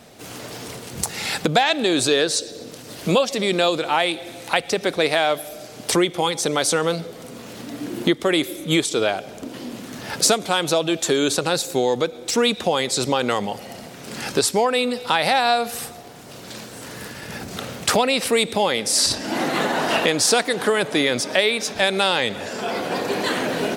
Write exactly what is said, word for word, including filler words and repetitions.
The bad news is, most of you know that I, I typically have three points in my sermon. You're pretty used to that. Sometimes I'll do two, sometimes four, but three points is my normal. This morning I have twenty-three points in Second Corinthians eight and nine.